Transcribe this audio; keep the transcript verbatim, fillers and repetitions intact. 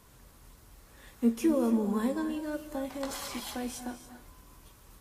今日はもう前髪が大変失敗した。